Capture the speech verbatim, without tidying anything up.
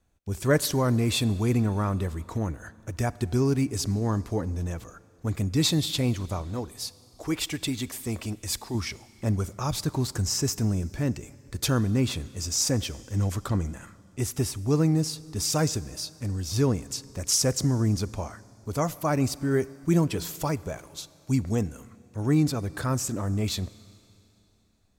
With threats to our nation waiting around every corner, adaptability is more important than ever. When conditions change without notice, quick strategic thinking is crucial. And with obstacles consistently impending, determination is essential in overcoming them. It's this willingness, decisiveness, and resilience that sets Marines apart. With our fighting spirit, we don't just fight battles, we win them. Marines are the constant our nation